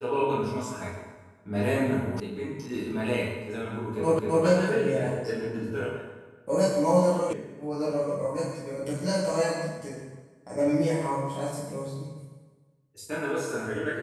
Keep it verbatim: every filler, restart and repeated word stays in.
ده برضه مش ناقصه حاجه، ما دام البنت ملاك زي ما بيقولوا كده هو هو ده الراجل يعني زي البنت بتضرب. بجد ما هو ده الراجل، هو ده الراجل هو بجد بجد لا طبعا انت بت- هتلميح او مش عايز تتجوزني. استنى بس انا هجيب لك